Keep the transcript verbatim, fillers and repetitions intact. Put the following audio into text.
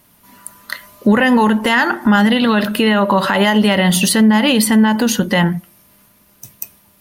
Hurrengo urtean Madrilgo Erkidegoko Jaialdiaren zuzendari izendatu zuten.